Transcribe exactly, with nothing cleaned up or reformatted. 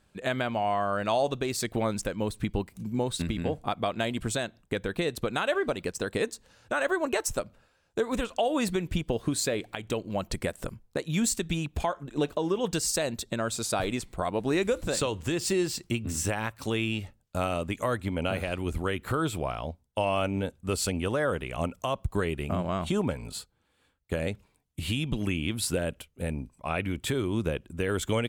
M M R and all the basic ones that most people, most mm-hmm. people, about ninety percent get their kids, but not everybody gets their kids. Not everyone gets them. There, there's always been people who say, I don't want to get them. That used to be part, like a little dissent in our society is probably a good thing. So this is exactly uh, the argument I had with Ray Kurzweil on the singularity, on upgrading oh, wow. humans. Okay. He believes that, and I do too, that there's going to